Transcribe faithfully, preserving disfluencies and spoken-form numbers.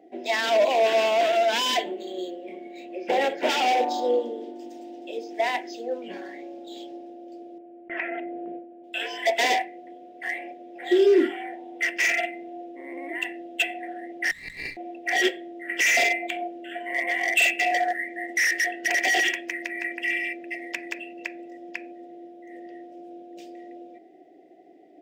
Now all I need is an apology. Is that too much? Is that you?